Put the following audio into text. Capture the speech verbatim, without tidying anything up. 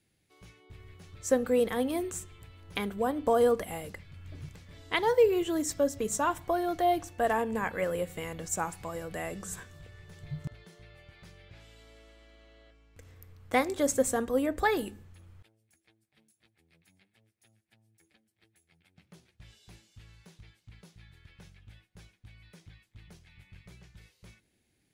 some green onions, and one boiled egg. I know they're usually supposed to be soft-boiled eggs, but I'm not really a fan of soft-boiled eggs. Then just assemble your plate.